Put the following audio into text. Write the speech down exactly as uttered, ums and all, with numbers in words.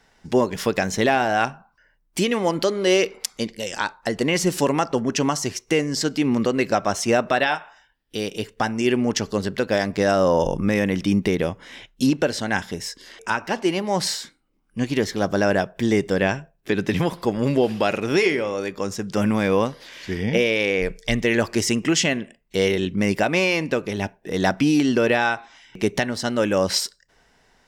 supongo que fue cancelada. Tiene un montón de... Eh, al tener ese formato mucho más extenso, tiene un montón de capacidad para eh, expandir muchos conceptos que habían quedado medio en el tintero. Y personajes. Acá tenemos, no quiero decir la palabra plétora, pero tenemos como un bombardeo de conceptos nuevos. Sí. Eh, entre los que se incluyen el medicamento, que es la, la píldora, que están usando los